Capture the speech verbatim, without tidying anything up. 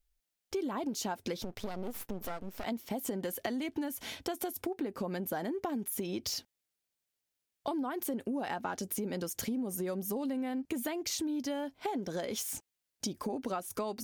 Die leidenschaftlichen Pianisten sorgen für ein fesselndes Erlebnis, das das Publikum in seinen Bann zieht. Um neunzehn Uhr erwartet sie im Industriemuseum Solingen Gesenkschmiede Hendrichs. Die Cobra Scope